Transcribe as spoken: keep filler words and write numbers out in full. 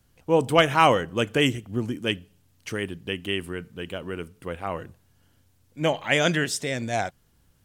Well, Dwight Howard, like they really they traded, they gave rid, they got rid of Dwight Howard. No, I understand that.